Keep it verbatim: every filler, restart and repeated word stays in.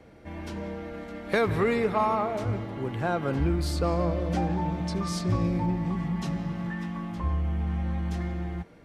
Every heart would have a new song to sing.